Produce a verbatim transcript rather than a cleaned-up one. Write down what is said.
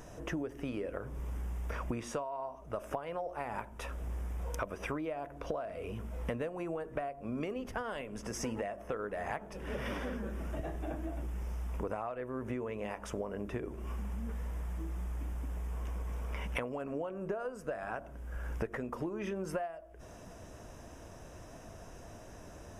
to a theater, we saw the final act of a three-act play, and then we went back many times to see that third act without ever reviewing acts one and two. And when one does that, the conclusions that